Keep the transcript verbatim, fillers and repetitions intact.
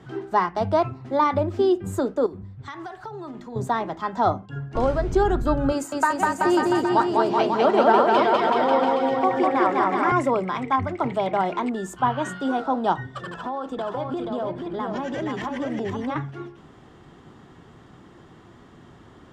Và cái kết là đến khi xử tử, hắn vẫn không ngừng thù dai và than thở: tôi vẫn chưa được dùng mì spaghetti, mọi người hãy nhớ điều đó. Có khi nào nào na rồi mà anh ta vẫn còn về đòi ăn mì spaghetti hay không nhở? Thôi thì đầu bếp biết điều, làm ngay đĩa mì thắp hương bù đi nhá.